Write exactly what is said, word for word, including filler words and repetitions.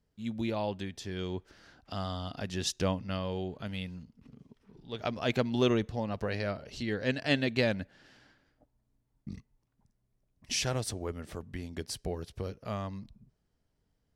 you, we all do too. Uh, I just don't know. I mean, look, I'm like I'm literally pulling up right here, here. and and again, shout out to women for being good sports, but um,